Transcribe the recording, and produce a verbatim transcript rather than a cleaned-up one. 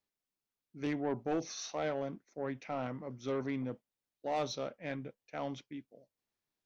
They were both silent for a time, observing the plaza and townspeople.